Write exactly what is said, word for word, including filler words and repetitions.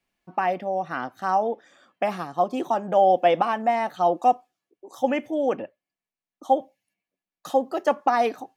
ไปโทรหาเขา ไปหาเขาที่คอนโด ไปบ้านแม่เขา ก็ เขาไม่พูดอะ เขา เขาก็จะไป เขา